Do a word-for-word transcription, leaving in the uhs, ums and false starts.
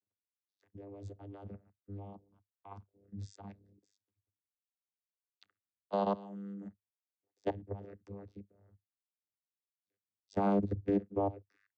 There was another long, awkward silence. Um, said Brother Doorkeeper. Sounds a bit like